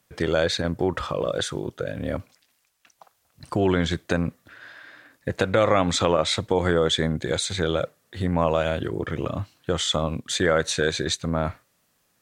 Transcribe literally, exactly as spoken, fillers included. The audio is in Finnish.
tiläiseen buddhalaisuuteen ja kuulin sitten, että Dharamsalassa Pohjois-Intiassa siellä Himalajan juurilla, jossa on, sijaitsee siis tämä